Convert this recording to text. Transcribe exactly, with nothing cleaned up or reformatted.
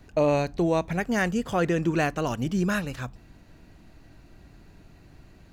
เอ่อตัวพนักงานที่คอยเดินดูแลตลอดนี้ดีมากเลยครับ